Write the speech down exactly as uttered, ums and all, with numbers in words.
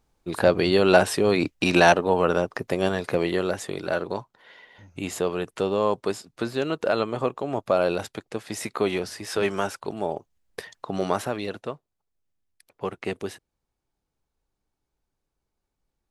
el cabello lacio y, y largo, ¿verdad? Que tengan el cabello lacio y largo. Y Ujú. sobre todo, pues, pues yo no, a lo mejor como para el aspecto físico, yo sí soy más como, como más abierto, porque pues